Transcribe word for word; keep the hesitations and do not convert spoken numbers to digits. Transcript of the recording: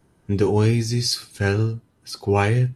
The oasis felt quiet.